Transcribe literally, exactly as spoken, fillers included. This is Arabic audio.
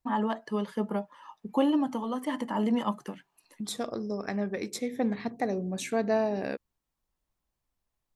مع الوقت والخبرة، وكل ما تغلطي هتتعلمي أكتر. ان شاء الله. انا بقيت شايفة ان حتى لو المشروع ده